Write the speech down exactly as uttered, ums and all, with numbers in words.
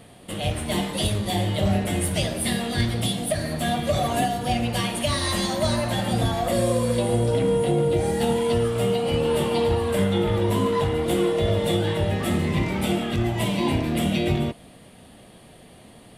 Get stuck in the door, spilled some lima beans on the floor. Oh, everybody's got a water buffalo.